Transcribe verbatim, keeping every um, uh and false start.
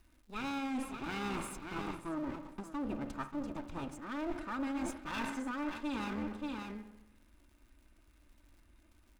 Yes, yes, cried the former, as though he were talking to the pigs. I'm coming as fast as I can, can.